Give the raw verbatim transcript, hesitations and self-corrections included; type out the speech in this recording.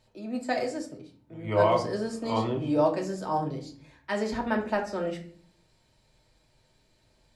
Ibiza ist es nicht. Mykonos ist es nicht. nicht. New York ist es auch nicht. Also ich habe meinen Platz noch nicht